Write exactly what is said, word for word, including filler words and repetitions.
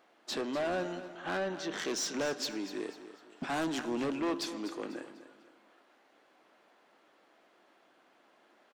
چه من پنج خصلت میده، پنج گونه لطف میکنه.